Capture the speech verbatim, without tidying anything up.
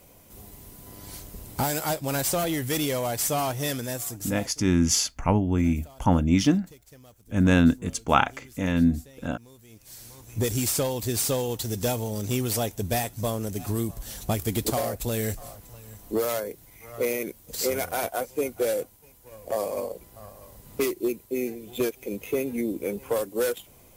I, I, when I saw your video, I saw him, and that's exactly... Next is probably Polynesian, and then it's Black. And uh, that he sold his soul to the devil, and he was like the backbone of the group, like the guitar player. Right. And and I, I think that uh, it, it is just continued and progressed